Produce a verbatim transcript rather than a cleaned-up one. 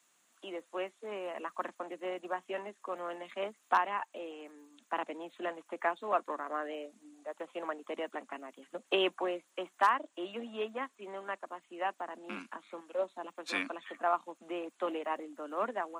y después eh, las correspondientes derivaciones con O N Ges para eh, para Península en este caso, o al programa de, de atención humanitaria de Plan Canarias, ¿no? Eh, pues estar, ellos y ellas tienen una capacidad para mí mm. asombrosa, las personas sí. con las que trabajo, de tolerar el dolor, de aguantar